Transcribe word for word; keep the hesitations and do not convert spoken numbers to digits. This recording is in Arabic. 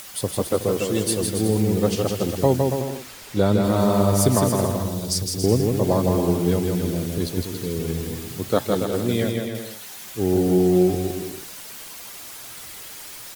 صفحة ثلاثة وعشرين صابون يرشح للحب، لأنها سمعت عن الصابون. طبعا اليوم الفيسبوك متاح للجميع، و